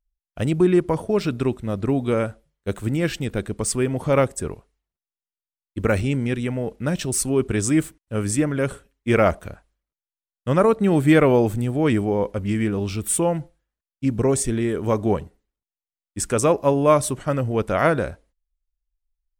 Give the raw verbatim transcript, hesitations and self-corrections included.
Они были похожи друг на друга, как внешне, так и по своему характеру. Ибрагим, мир ему, начал свой призыв в землях Ирака. Но народ не уверовал в него, его объявили лжецом и бросили в огонь. И сказал Аллах, субханаху ва тааля: